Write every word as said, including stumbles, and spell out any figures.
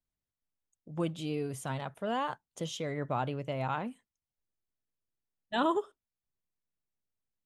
Would you sign up for that to share your body with A I? No?